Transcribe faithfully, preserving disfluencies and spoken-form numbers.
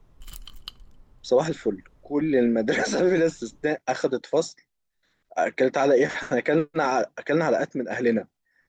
صباح الفل. كل المدرسة بلا استثناء أخدت فصل. أكلت على إيه؟ إحنا أكلنا ع- أكلنا علقات من أهلنا.